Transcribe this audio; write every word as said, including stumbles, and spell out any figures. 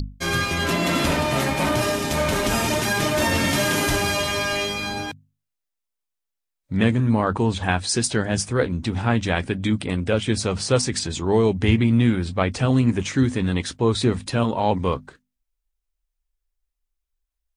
Meghan Markle's half-sister has threatened to hijack the Duke and Duchess of Sussex's royal baby news by telling the truth in an explosive tell-all book.